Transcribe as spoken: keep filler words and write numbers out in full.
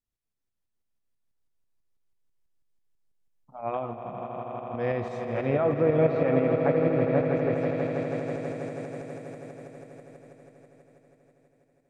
اه ماشي، يعني قصدي ماشي، يعني الحاجه دي ملهاش اساس.